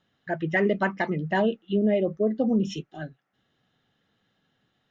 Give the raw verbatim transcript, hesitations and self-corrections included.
Capital departamental y un aeropuerto municipal.